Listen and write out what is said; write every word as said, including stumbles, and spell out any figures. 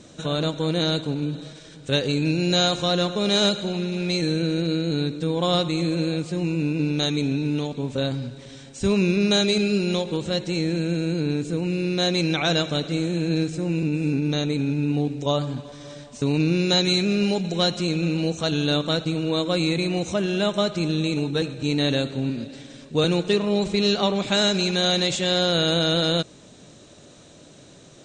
خلقناكم فإنا خلقناكم من تراب ثم من نطفة ثم من نطفة ثم من علقة ثم من مضغة ثم من مضغة مخلقة وغير مخلقة لنبين لكم ونقر في الأرحام ما نشاء